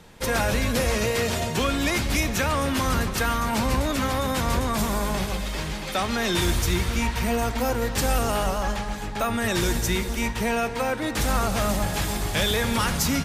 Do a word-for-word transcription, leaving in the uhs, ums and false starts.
तमे लुची की खेल करुच तमे लुची की खेल करुच हेले माछी